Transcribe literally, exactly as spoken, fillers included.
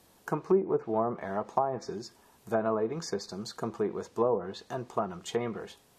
complete with warm air appliances, ventilating systems complete with blowers and plenum chambers.